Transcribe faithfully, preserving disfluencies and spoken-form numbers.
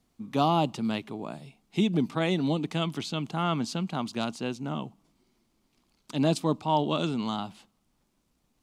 God to make a way. He had been praying and wanting to come for some time, and sometimes God says no. And that's where Paul was in life.